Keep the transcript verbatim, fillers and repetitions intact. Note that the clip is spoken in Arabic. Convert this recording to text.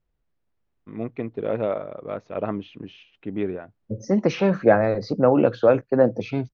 ممكن تلاقيها بقى سعرها مش مش كبير يعني. بس انت شايف يعني، سيبني اقول لك سؤال كده، انت شايف